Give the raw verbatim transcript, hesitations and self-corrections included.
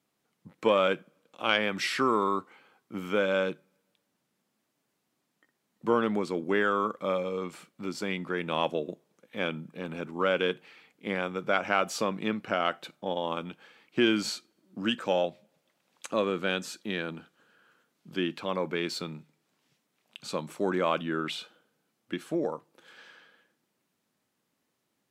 but I am sure that Burnham was aware of the Zane Grey novel and, and had read it, and that that had some impact on his recall of events in the Tonto Basin some forty-odd years before.